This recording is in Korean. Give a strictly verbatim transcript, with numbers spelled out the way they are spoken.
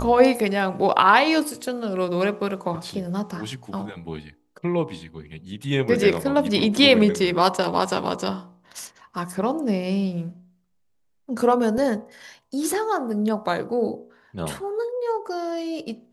거의 그냥 뭐 아이유 수준으로 노래 부를 것 그치. 같기는 하다. 어. 오십구 분은 뭐 이제 클럽이지. 거의 그냥 이디엠을 그지? 내가 막 클럽이지. 입으로 부르고 있는 이디엠이지. 거지. 맞아, 맞아, 맞아. 아, 그렇네. 그러면은 이상한 능력 말고 어. 초능력의